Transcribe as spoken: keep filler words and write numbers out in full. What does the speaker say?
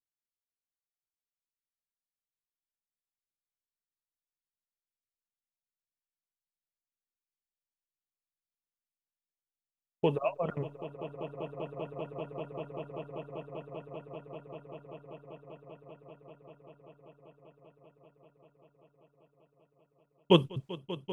Pô, da hora. Pô, pô, pô, pô,